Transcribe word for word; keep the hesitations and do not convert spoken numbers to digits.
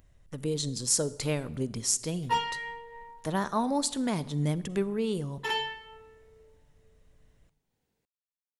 The visions are so terribly distinct that I almost imagine them to be real.